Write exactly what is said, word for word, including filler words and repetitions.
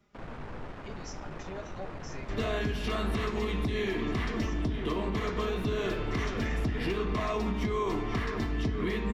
It is unclear how exactly. Дай шансы уйти, дом КПЗ, жил паучок.